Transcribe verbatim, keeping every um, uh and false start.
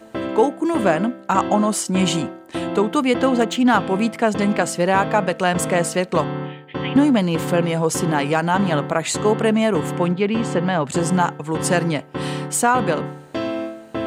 Kouknu ven a ono sněží. Touto větou začíná povídka Zdeňka Svěráka Betlémské světlo. Stejnojmenný film jeho syna Jana měl pražskou premiéru v pondělí sedmého března v Lucerně. Sál byl